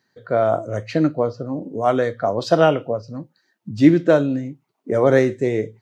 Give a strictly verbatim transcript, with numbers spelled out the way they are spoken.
యొక్క రక్షణ కోసం, వాళ్ళ యొక్క అవసరాల కోసం జీవితాలని ఎవరైతే